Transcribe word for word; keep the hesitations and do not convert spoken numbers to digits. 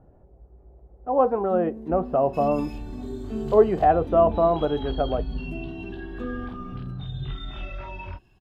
I wasn't really, no cell phones. Or you had a cell phone, but it just had like